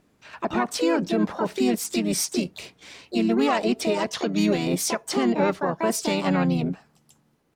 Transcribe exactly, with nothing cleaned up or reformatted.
À partir d'un profil stylistique, il lui a été attribué certaines œuvres restées anonymes.